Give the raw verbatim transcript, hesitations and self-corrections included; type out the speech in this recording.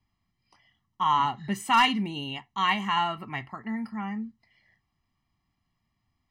Uh, beside me, I have my partner in crime,